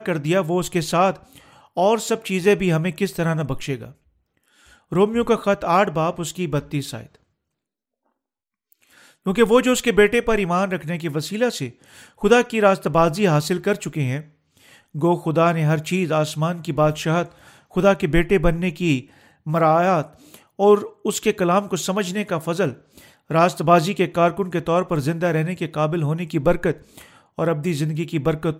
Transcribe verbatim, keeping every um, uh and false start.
کر دیا وہ اس کے ساتھ اور سب چیزیں بھی ہمیں کس طرح نہ بخشے گا۔ رومیو کا خط آٹھ باب اس کی بتیس آیت۔ کیونکہ وہ جو اس کے بیٹے پر ایمان رکھنے کے وسیلہ سے خدا کی راست بازی حاصل کر چکے ہیں، گو خدا نے ہر چیز، آسمان کی بادشاہت، خدا کے بیٹے بننے کی مراعات اور اس کے کلام کو سمجھنے کا فضل، راست بازی کے کارکن کے طور پر زندہ رہنے کے قابل ہونے کی برکت اور ابدی زندگی کی برکت